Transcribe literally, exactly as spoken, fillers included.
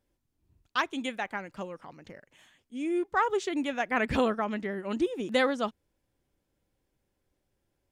I can give that kind of color commentary. You probably shouldn't give that kind of color commentary on T V. There was a